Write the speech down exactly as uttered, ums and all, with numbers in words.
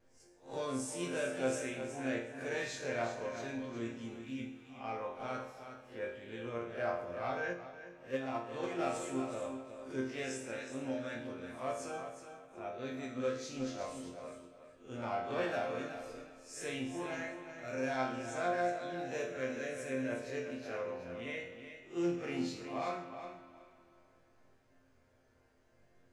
Consider că se impune creșterea procentului din P I B alocat cheltuielilor de apărare de la doi la sută, cât este în momentul de față, la doi virgulă cinci la sută. În al doilea rând, se impune realizarea independenței energetice a României, în principal